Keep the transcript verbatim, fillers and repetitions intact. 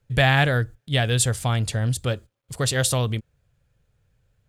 bad or, yeah, those are fine terms. But of course, Aristotle would be